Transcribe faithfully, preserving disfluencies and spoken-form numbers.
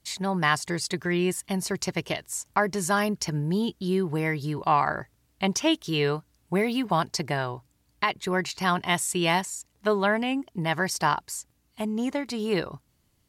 master's degrees and certificates are designed to meet you where you are and take you where you want to go. At Georgetown S C S, the learning never stops, and neither do you.